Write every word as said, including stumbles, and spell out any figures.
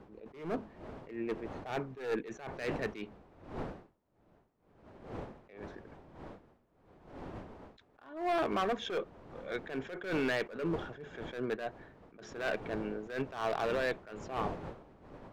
القديمة اللي بتتعد الإذاعة بتاعتها دي. هو معرفش كان فاكر إن هيبقى دمه خفيف في الفيلم ده، بس لأ كان زي أنت على رأيك كان صعب.